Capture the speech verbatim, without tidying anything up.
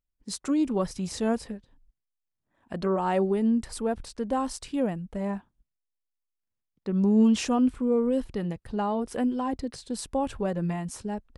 The street was deserted. A dry wind swept the dust here and there. The moon shone through a rift in the clouds and lighted the spot where the man slept.